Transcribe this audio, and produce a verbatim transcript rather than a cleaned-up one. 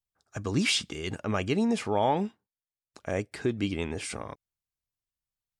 I believe she did. Am I getting this wrong? I could be getting this wrong.